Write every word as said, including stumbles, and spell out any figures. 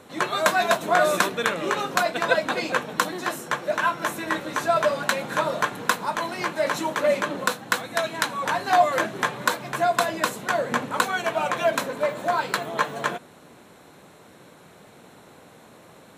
You look like a person. You look like you're like me. We're just the opposite of each other in color. I believe that you'll pay more. I know. I can tell by your spirit. I'm worried about them because they're quiet.